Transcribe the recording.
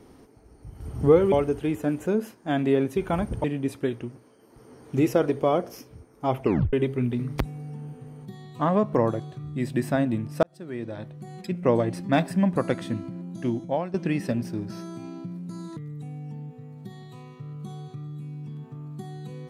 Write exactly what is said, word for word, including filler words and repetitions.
where all the three sensors and the L C connect L E D display to. These are the parts after three D printing. Our product is designed in such a way that it provides maximum protection to all the three sensors.